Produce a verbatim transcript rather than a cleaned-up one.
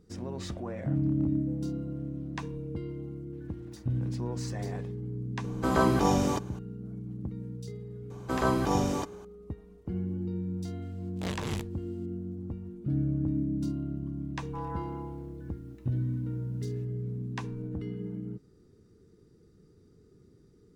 It's a little square. It's a little sad.